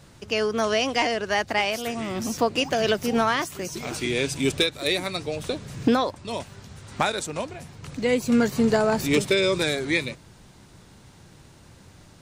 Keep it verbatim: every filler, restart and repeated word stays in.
Que uno venga, ¿verdad? A traerle un poquito de lo que uno hace. Así es. ¿Y usted, ellas andan con usted? No. No. ¿Madre, su nombre? Daisy Martín Vázquez. ¿Y usted de dónde viene?